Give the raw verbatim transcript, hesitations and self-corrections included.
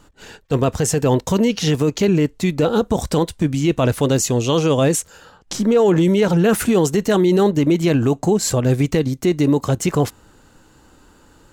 Dans ma précédente chronique, j'évoquais l'étude importante publiée par la Fondation Jean Jaurès qui met en lumière l'influence déterminante des médias locaux sur la vitalité démocratique en France.